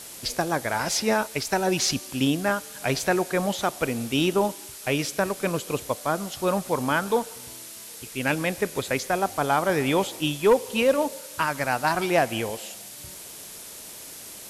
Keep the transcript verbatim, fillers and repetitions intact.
Ahí está la gracia, ahí está la disciplina, ahí está lo que hemos aprendido, ahí está lo que nuestros papás nos fueron formando. Y finalmente, pues ahí está la palabra de Dios. Y yo quiero agradarle a Dios.